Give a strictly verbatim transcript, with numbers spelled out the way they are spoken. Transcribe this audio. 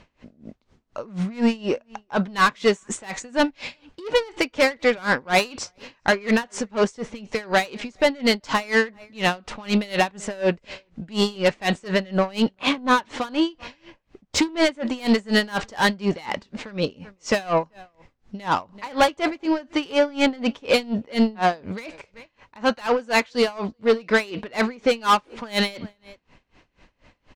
really obnoxious sexism, even if the characters aren't right, or you're not supposed to think they're right, if you spend an entire, you know, twenty-minute episode being offensive and annoying and not funny, two minutes at the end isn't enough to undo that for me. So, no. I liked everything with the alien and, the, and, and uh, Rick. I thought that was actually all really great, but everything off planet